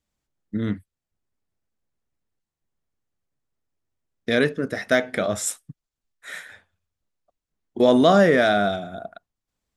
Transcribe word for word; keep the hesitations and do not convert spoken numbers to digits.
امم. يا ريت ما تحتك اصلا. والله يا